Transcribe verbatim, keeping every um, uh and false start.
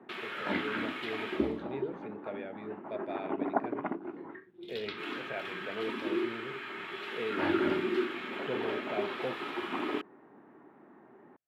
porque había nacido en Estados Unidos y nunca había habido un papa americano, eh, o sea, americano de Estados Unidos, eh, como tampoco